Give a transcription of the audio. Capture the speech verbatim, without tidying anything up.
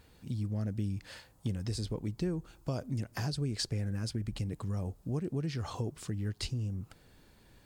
You want to be, you know, this is what we do. But, you know, as we expand and as we begin to grow, what what is your hope for your team